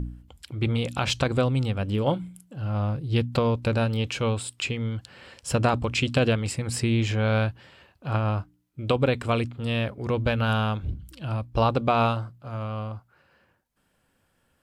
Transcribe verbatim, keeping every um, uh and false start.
by mi až tak veľmi nevadilo. Je to teda niečo, s čím sa dá počítať a myslím si, že dobre, kvalitne urobená platba